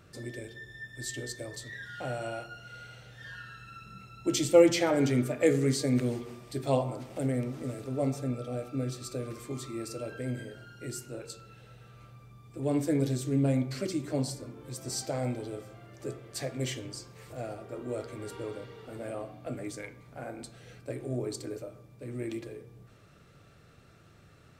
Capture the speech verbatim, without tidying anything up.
And we did, with Stuart Skelton. Uh, which is very challenging for every single department. I mean, you know, the one thing that I've noticed over the forty years that I've been here is that the one thing that has remained pretty constant is the standard of the technicians uh, that work in this building, and they are amazing, and they always deliver. They really do.